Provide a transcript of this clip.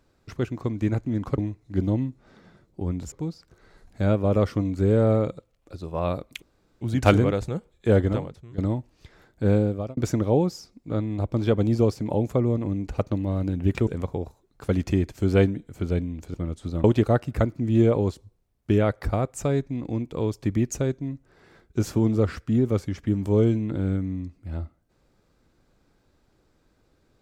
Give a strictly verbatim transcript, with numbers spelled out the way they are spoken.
sprechen kommen, den hatten wir in Kotten genommen und das Bus, ja, war da schon sehr, also war U siebzehn Talent. War das, ne? Ja, genau, damals, hm. genau. Äh, war da ein bisschen raus, dann hat man sich aber nie so aus den Augen verloren und hat nochmal eine Entwicklung, einfach auch Qualität für sein, für seinen, für man dazu sagen. Daoud Iraki kannten wir aus B R K-Zeiten und aus D B-Zeiten, ist für unser Spiel, was wir spielen wollen, ähm, ja,